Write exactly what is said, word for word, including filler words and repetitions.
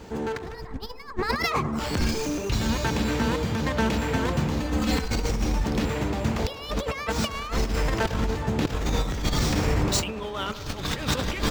信号は